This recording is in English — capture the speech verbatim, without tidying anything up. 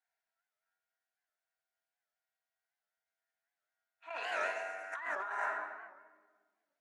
Hey, I'm